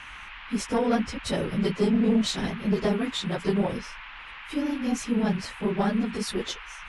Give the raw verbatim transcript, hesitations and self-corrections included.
He stole on tiptoe in the dim moonshine in the direction of the noise, feeling as he went for one of the switches.